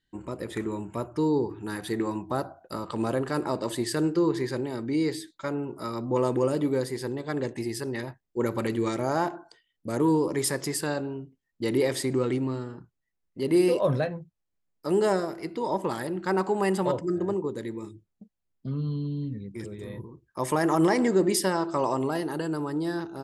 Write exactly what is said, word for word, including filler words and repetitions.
empat F C dua puluh empat tuh. Nah, F C dua puluh empat uh, kemarin kan out of season tuh, seasonnya habis. Kan uh, bola-bola juga seasonnya kan ganti season ya. Udah pada juara, baru reset season. Jadi F C dua puluh lima. Jadi itu online? Enggak, itu offline. Kan aku main sama oh, temen-temenku tadi, Bang. Hmm, gitu, gitu ya. Offline online juga bisa. Kalau online ada namanya